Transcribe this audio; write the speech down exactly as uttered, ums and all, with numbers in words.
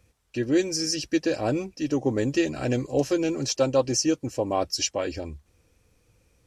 Gewöhnen Sie sich bitte an, die Dokumente in einem offenen und standardisierten Format zu speichern.